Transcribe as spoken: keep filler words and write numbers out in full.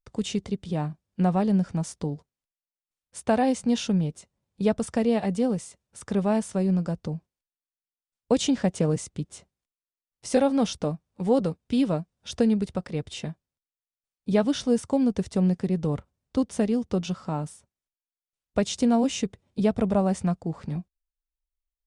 кучей тряпья, наваленных на стул. Стараясь не шуметь, я поскорее оделась, скрывая свою наготу. Очень хотелось пить. Все равно что, воду, пиво, что-нибудь покрепче. Я вышла из комнаты в темный коридор, тут царил тот же хаос. Почти на ощупь я пробралась на кухню.